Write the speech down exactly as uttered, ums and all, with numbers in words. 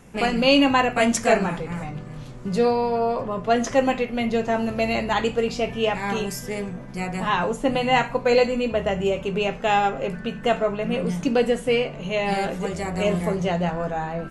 પણ મેઇન અમારા पंचकर्मा ट्रीटमेंट जो पंचकर्मा ट्रीटमेंट जो था हमने मैंने नाड़ी परीक्षा की आपकी, उससे ज्यादा हाँ उससे मैंने आपको पहले दिन ही बता दिया कि भाई आपका पित्त का प्रॉब्लम है, उसकी वजह से हेयर फॉल ज्यादा हो रहा है।